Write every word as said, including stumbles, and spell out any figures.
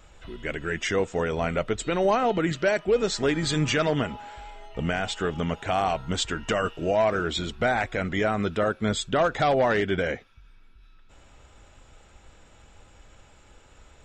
We've got a great show for you lined up. It's been a while, but he's back with us, ladies and gentlemen. The master of the macabre, Mister Dark Waters, is back on Beyond the Darkness. Dark, how are you today?